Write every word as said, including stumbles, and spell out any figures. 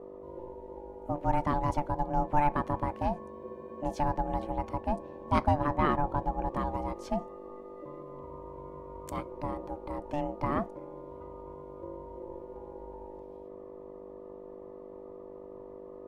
উপরে তাল গাছের কতগুলো উপরে পাতা থাকে, নিচে কতগুলো ঝুলে থাকে। একইভাবে আরো কতগুলো তাল গাছ আছে, একটা দুটা তিনটা,